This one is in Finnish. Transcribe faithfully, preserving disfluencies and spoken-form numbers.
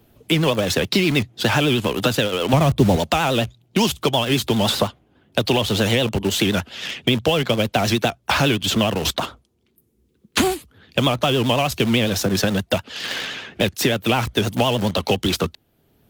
invaveeseen kiinni, se hälytys tai se varattumalla päälle, just kun mä olen istumassa ja tulossa se helpotus siinä, niin poika vetää sitä hälytysnarusta. Ja mä tajun, mä lasken mielessäni sen, että, että sieltä lähtee valvontakopistot.